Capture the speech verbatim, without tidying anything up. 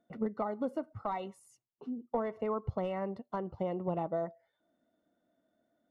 regardless of price or if they were planned, unplanned, whatever,